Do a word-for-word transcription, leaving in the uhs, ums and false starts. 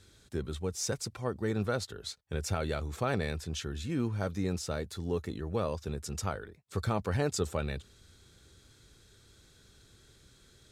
D I B is what sets apart great investors, and it's how Yahoo Finance ensures you have the insight to look at your wealth in its entirety. For comprehensive financial